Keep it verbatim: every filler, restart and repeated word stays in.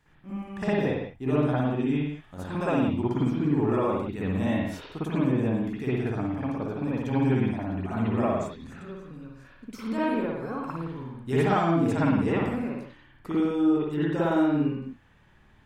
패배 이런 단어들이 상당히 높은 수준으로 올라와 있기 때문에 토트넘에 대한 빅데이터 상 평가가 상당히 부정적인 반응들이 많이 올라와 있습니다. 그렇군요. 두 달이라고요? 아이고. 예상 예상인데요. 네. 그 일단